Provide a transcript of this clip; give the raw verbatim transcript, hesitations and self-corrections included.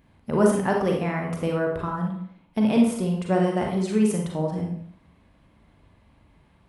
It was an ugly errand they were upon, an instinct rather than his reason told him.